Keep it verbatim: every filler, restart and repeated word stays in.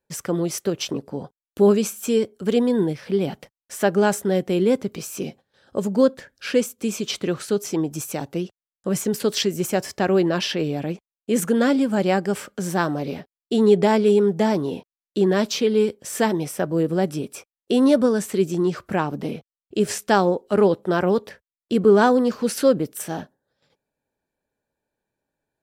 источнику — повести временных лет. Согласно этой летописи, в год шесть тысяч триста семидесятый — восемьсот шестьдесят второй нашей эры изгнали варягов за море и не дали им дани, и начали сами собой владеть. И не было среди них правды, и встал род на род, и была у них усобица.